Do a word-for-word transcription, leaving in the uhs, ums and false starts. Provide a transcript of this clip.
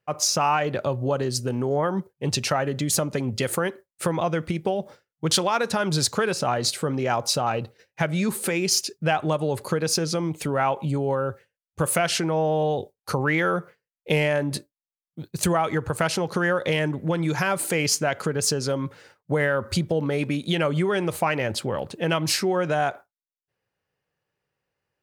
outside of what is the norm and to try to do something different from other people, which a lot of times is criticized from the outside. Have you faced that level of criticism throughout your professional career and throughout your professional career? And when you have faced that criticism where people maybe, you know, you were in the finance world, and I'm sure that